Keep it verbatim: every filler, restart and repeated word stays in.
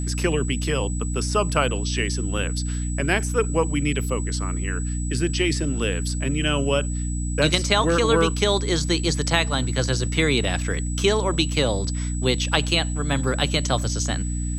Killer Be Killed, but the subtitle is Jason Lives. And that's the, what we need to focus on here, is that Jason lives. And you know what? That's, you can tell we're, Kill or we're, Be Killed is the is the tagline because there's a period after it. Kill or Be Killed, which I can't remember. I can't tell if it's a sentence.